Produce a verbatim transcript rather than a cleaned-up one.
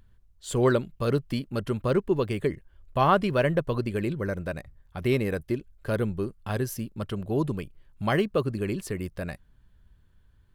சோளம், பருத்தி மற்றும் பருப்பு வகைகள் பாதி வறண்ட பகுதிகளில் வளர்ந்தன, அதே நேரத்தில் கரும்பு, அரிசி மற்றும் கோதுமை மழைப் பகுதிகளில் செழித்தன.